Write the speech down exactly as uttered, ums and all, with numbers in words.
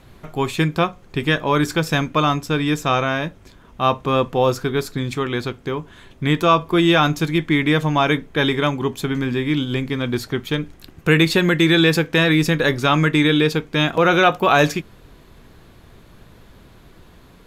Question था, ठीक है, और इसका सैम्पल आंसर ये सारा है, आप पॉज करके स्क्रीनशॉट ले सकते हो। नहीं तो आपको ये आंसर की पीडीएफ हमारे टेलीग्राम ग्रुप से भी मिल जाएगी, link in the description. Prediction material ले सकते हैं, रीसेंट एग्जाम मटेरियल ले सकते हैं, और अगर आपको आइल्स की